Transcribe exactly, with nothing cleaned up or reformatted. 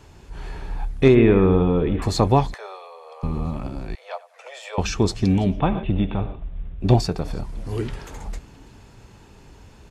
Et euh, il faut savoir qu'il euh, y a plusieurs choses qui n'ont pas été dites dans cette affaire. Oui.